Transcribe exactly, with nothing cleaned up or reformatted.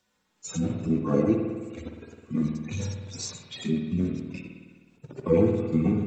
Something right. You just to you. Oh,